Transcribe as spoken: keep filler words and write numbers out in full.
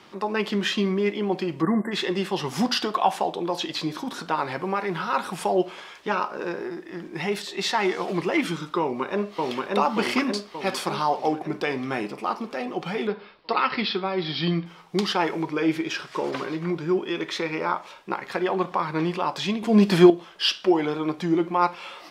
Dan denk je misschien meer iemand die beroemd is en die van zijn voetstuk afvalt omdat ze iets niet goed gedaan hebben. Maar in haar geval ja, uh, heeft, is zij om het leven gekomen. En, en daar begint het verhaal ook meteen mee. Dat laat meteen op hele tragische wijze zien hoe zij om het leven is gekomen. En ik moet heel eerlijk zeggen, ja, nou, ik ga die andere pagina niet laten zien. Ik wil niet te veel spoileren natuurlijk, maar